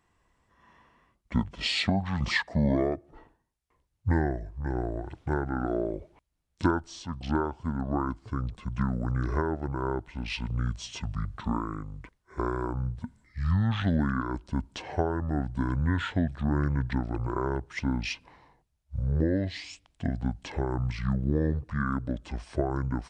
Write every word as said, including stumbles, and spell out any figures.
Did the surgeon screw up? No, no, not at all. That's exactly the right thing to do when you have an abscess that needs to be drained. And usually at the time of the initial drainage of an abscess, most of the times you won't be able to find a